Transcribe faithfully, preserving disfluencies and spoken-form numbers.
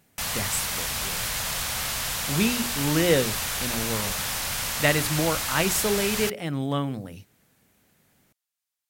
desperate here. We live in a world that is more isolated and lonely